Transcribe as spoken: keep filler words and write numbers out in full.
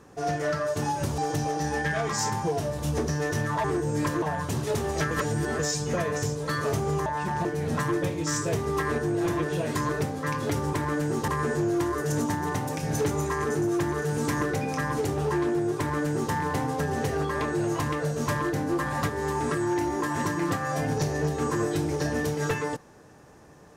Very simple. The space. Occupy. Make your state. Make your place.